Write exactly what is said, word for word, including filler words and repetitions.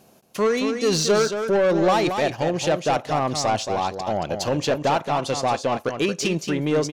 Free dessert for life at homechef dot com slash locked on. That's homechef dot com slash locked on for eighteen free meals.